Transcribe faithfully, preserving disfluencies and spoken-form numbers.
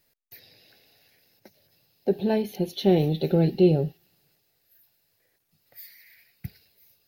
The place has changed a great deal.